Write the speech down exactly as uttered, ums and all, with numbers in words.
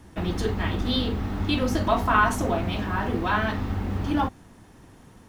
มีจุดไหนที่ที่รู้สึกว่าฟ้าสวยไหมคะหรือว่าที่เรา